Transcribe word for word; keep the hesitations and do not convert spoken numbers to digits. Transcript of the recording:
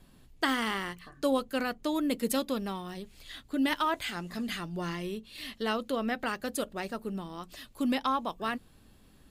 แต่ตัวกระตุ้นเนี่ยคือเจ้าตัวน้อยคุณแม่อ้อถามคำถามไว้แล้วตัวแม่ปลาก็จดไว้กับคุณหมอคุณแม่อ้อบอกว่า